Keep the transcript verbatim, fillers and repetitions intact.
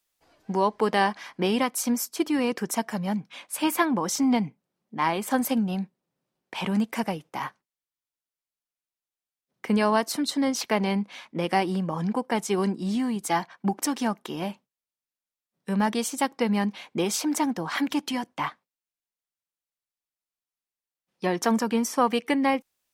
무엇보다 매일 아침 스튜디오에 도착하면 세상 멋있는 나의 선생님, 베로니카가 있다. 그녀와 춤추는 시간은 내가 이 먼 곳까지 온 이유이자 목적이었기에 음악이 시작되면 내 심장도 함께 뛰었다. 열정적인 수업이 끝날